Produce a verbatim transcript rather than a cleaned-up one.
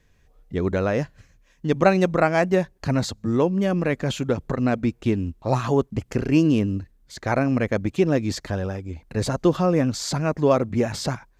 Ya udahlah ya, nyebrang-nyebrang aja. Karena sebelumnya mereka sudah pernah bikin laut dikeringin, sekarang mereka bikin lagi sekali lagi. Ada satu hal yang sangat luar biasa